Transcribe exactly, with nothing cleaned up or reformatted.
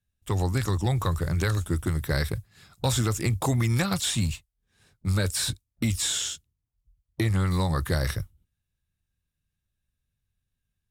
toch wel degelijk longkanker en dergelijke kunnen krijgen, als ze dat in combinatie met iets in hun longen krijgen.